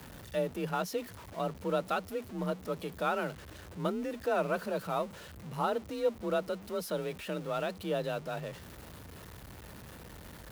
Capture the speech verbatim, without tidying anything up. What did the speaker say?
ऐतिहासिक और पुरातात्विक महत्व के कारण मंदिर का रखरखाव भारतीय पुरातत्व सर्वेक्षण द्वारा किया जाता है।